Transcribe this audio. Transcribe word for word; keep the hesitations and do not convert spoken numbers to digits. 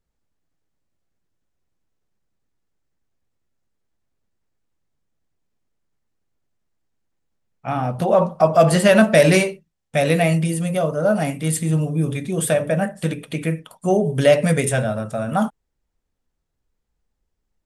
हाँ तो अब अब अब जैसे है ना, पहले पहले नाइनटीज में क्या होता था, नाइनटीज की जो मूवी होती थी उस टाइम पे ना टिक, टिकट को ब्लैक में बेचा जाता था, है ना।